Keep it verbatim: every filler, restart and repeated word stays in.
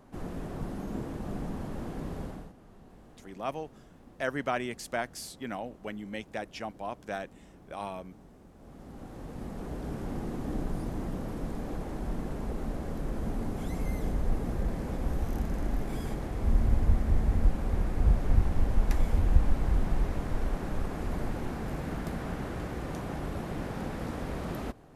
Entry level, everybody expects, you know, when you make that jump up that um,